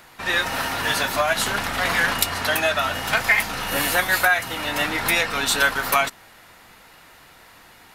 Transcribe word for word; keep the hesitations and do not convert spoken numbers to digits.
There's a flasher right here. Just turn that on. Okay. Anytime you're backing in any vehicle, you should have your flasher.